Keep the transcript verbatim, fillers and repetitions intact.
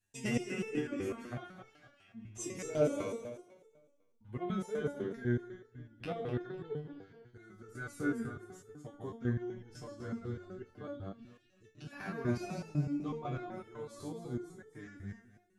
Sí, claro. Bueno, es eso, que, claro, por ejemplo, desde hace, hace poco tengo un visor de realidad virtual. Claro, es un mundo maravilloso desde que